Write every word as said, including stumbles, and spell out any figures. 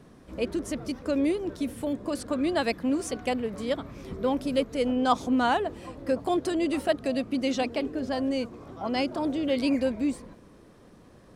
Et toutes ces petites communes qui font cause commune avec nous, c'est le cas de le dire. Donc il était normal que, compte tenu du fait que depuis déjà quelques années, on a étendu les lignes de bus